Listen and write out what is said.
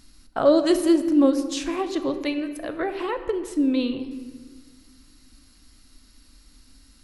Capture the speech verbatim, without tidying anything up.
Oh, this is the most tragical thing that's ever happened to me.